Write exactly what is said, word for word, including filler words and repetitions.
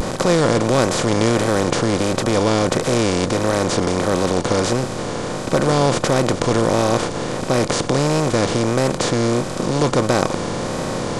Claire at once renewed her entreaty to be allowed to aid in ransoming her little cousin, but Ralph tried to put her off by explaining that he meant to look about.